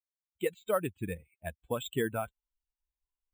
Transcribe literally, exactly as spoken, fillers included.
Get started today at plushcare dot com.